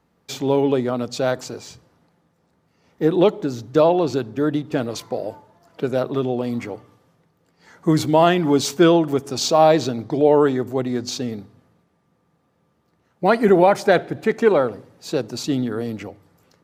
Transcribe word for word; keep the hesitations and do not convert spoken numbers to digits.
slowly on its axis. It looked as dull as a dirty tennis ball to that little angel, whose mind was filled with the size and glory of what he had seen. "I want you to watch that particularly," said the senior angel.